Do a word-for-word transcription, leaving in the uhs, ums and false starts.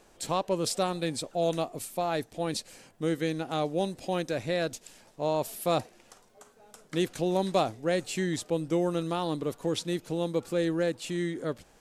top of the standings on five points, moving uh, one point ahead of uh, Neve Columba, Red Hughes, Bundoran and Malin. But of course Neve Columba play Red Hughes, or